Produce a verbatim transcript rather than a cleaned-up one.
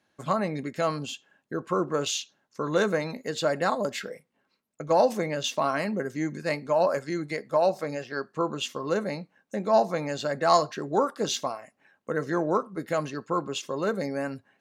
If hunting becomes your purpose for living, it's idolatry. Golfing is fine, but if you think golf, if you get golfing as your purpose for living, then golfing is idolatry. Work is fine, but if your work becomes your purpose for living, then